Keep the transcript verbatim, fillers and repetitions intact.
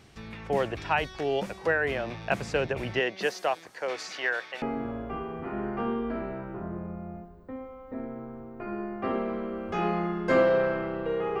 for the Tide Pool Aquarium episode that we did just off the coast here.